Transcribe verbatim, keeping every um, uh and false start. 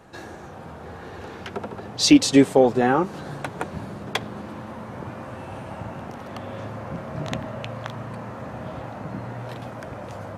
Seats do fold down.